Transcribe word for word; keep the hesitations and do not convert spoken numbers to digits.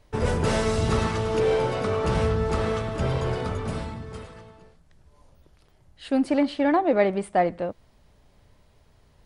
শুনছিলেন শিরোনাম, এবারে বিস্তারিত।